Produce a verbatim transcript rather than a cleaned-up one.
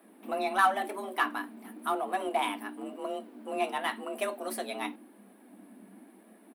มึงยังเล่าเรื่องที่พุ่งกลับอ่ะเอาหนมให้มึงแดกอ่ะมึงมึงมึงอย่างนั้นอ่ะมึงคิดว่ากูรู้สึกยังไง